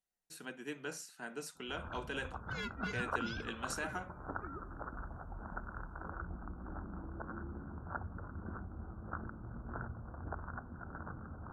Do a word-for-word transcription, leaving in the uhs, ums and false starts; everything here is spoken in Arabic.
في مادتين بس في هندسة كلها أو ثلاثة، كانت المساحة